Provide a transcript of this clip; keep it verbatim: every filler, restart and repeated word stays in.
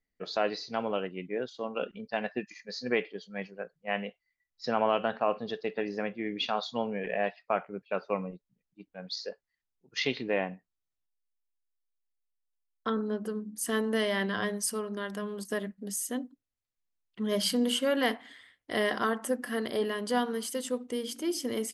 Sadece sinemalara geliyor. Sonra internete düşmesini bekliyorsun mecburen. Yani sinemalardan kalkınca tekrar izleme gibi bir şansın olmuyor eğer ki farklı bir platforma gitmemişse. Bu şekilde yani. Anladım. Sen de yani aynı sorunlardan muzdarip misin? Ya şimdi şöyle e, artık hani eğlence anlayışı da çok değiştiği için